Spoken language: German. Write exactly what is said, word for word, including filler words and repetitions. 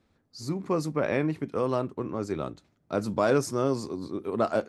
super, super ähnlich mit Irland und Neuseeland. Also beides, ne, oder